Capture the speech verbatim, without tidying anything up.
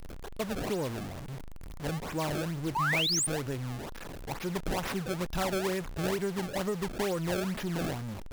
of a shoreline, once lined with mighty buildings, after the passage of a tidal wave greater than ever before known to man.